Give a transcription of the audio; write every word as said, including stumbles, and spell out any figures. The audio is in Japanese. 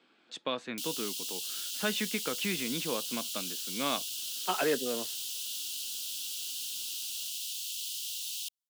いちパーセント ということ。最終結果きゅうじゅうにひょう集まったんですが、あ、ありがとうございます。